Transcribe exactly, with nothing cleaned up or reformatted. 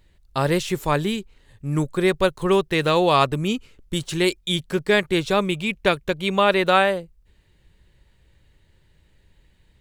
अरे शेफाली, नुक्करै पर खड़ोते दा ओह् आदमी पिछले इक घैंटे शा मिगी टकटकी मारे दा ऐ।